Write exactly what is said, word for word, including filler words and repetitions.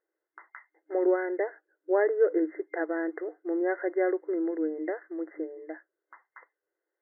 Mu Rwanda waliyo ekittabantu mu myaka gya lukumi mu lwenda mu kyenda.